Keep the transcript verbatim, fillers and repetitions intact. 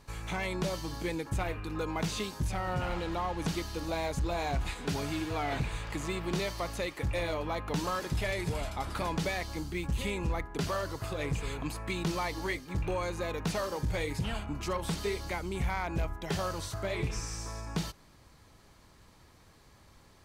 I ain't never been the type to let my cheek turn and always get the last laugh when he learned. Cause even if I take a L like a murder case, I come back and be king like the burger place. I'm speeding like Rick, you boys at a turtle pace. Dro stick got me high enough to hurdle space.